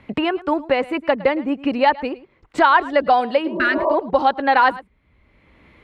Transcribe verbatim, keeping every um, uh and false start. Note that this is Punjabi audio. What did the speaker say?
ਏ ਟੀ ਐੱਮ ਤੋਂ ਪੈਸੇ ਕੱਢਣ ਦੀ ਕਿਰਿਆ 'ਤੇ ਚਾਰਜ ਲਗਾਉਣ ਲਈ ਬੈਂਕ ਤੋਂ ਬਹੁਤ ਨਾਰਾਜ਼